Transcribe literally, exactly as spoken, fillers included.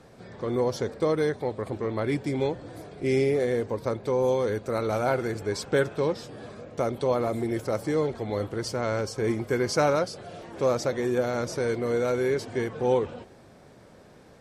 Con nuevos sectores, como por ejemplo el marítimo, y eh, por tanto eh, trasladar desde expertos, tanto a la administración como a empresas eh, interesadas, todas aquellas eh, novedades que por